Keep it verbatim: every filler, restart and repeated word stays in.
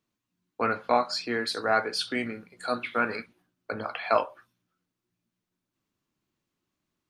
When a fox hears a rabbit screaming, it comes running, but not to help.